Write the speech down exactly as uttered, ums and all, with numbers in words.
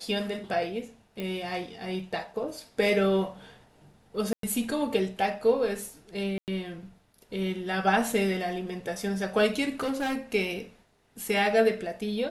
región del país eh, hay, hay tacos, pero, o sea, sí como que el taco es eh, eh, la base de la alimentación. O sea, cualquier cosa que se haga de platillo